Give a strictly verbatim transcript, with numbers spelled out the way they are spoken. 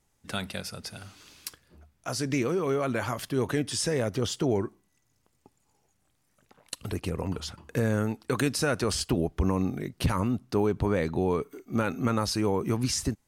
tankar så att säga? Alltså det har jag ju aldrig haft. Jag kan ju inte säga att jag står... dricker jag Ramlösa. Eh, jag kan ju inte säga att jag står på någon kant och är på väg. Och, men, men alltså jag, jag visste inte